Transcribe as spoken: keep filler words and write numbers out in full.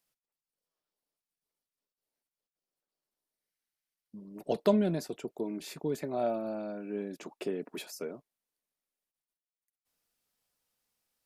음, 어떤 면에서 조금 시골 생활을 좋게 보셨어요?